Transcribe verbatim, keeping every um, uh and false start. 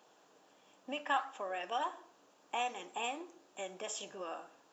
Make up forever, N and N, and Desigual.